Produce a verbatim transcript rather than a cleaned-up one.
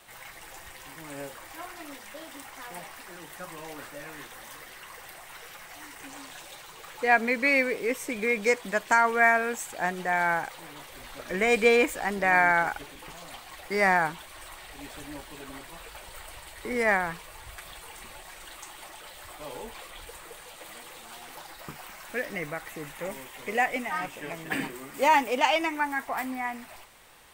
We're going to have so many baby towels. It'll cover all this area. Yeah, maybe you segregate the towels and the ladies and the yeah. Yeah. Wala na i-box ito. Ilain na ato lang mga. Yan, ilain ang mga kuan yan.